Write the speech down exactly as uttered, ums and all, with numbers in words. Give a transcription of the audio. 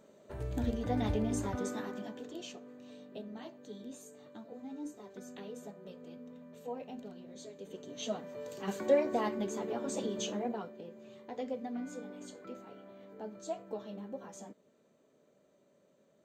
Makikita natin yung status ng ating application. In my case, ang una niyang status ay submitted for employer certification. After that, nagsabi ako sa H R about it at agad naman sila na-certify. Pag-check ko kinabukasan,